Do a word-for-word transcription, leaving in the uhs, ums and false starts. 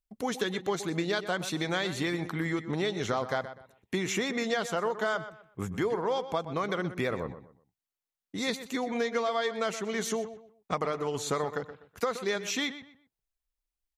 Пусть они после меня там семена и зелень клюют, мне не жалко. Пиши меня, сорока, в бюро под номером первым». «Есть-таки умная голова и в нашем лесу», — обрадовался сорока. «Кто следующий?»